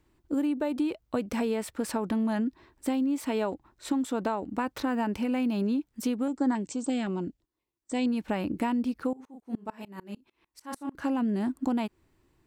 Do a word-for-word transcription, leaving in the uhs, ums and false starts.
ओरैबायदि अध्यादेश फोसावदोंमोन जायनि सायाव संसदआव बाथ्रा दान्थेलायनायनि जेबो गोनांथि जायामोन, जायनिफ्राय गान्धीखौ हुकुम बाहायनानै सासन खालामनो गनायथि